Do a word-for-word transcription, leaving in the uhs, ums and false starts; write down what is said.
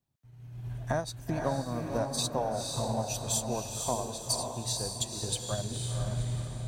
"Ask the owner of that stall how much the sword costs," he said to his friend.